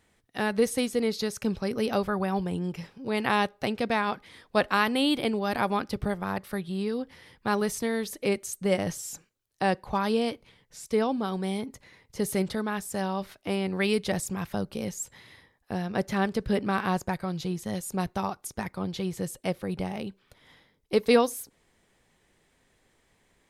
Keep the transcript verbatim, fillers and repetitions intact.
Uh, this season is just completely overwhelming. When I think about what I need and what I want to provide for you, my listeners, it's this: a quiet, still moment to center myself and readjust my focus. Um, a time to put my eyes back on Jesus, my thoughts back on Jesus every day. It feels